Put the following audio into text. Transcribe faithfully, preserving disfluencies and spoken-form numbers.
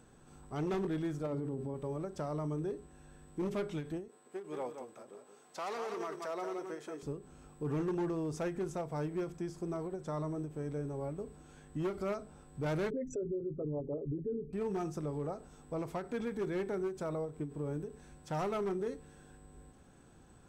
అండం రిలీజ్ కాకపోవటం వల్ల చాలామంది ఇన్ఫర్టిలిటీకి గురవుతుంటారు. చాలామంది మాకు చాలామంది పేషెంట్స్ రెండు మూడు సైకిల్స్ ఆఫ్ ఐవీఎఫ్ తీసుకున్నా కూడా చాలామంది ఫెయిల్ అయిన వాళ్ళు ఈ యొక్క బ్యారియాట్రిక్ సర్జరీ తర్వాత విత్ ఇన్ ఫ్యూ మంత్స్లో కూడా వాళ్ళ ఫర్టిలిటీ రేట్ అనేది చాలా వరకు ఇంప్రూవ్ అయింది. చాలామంది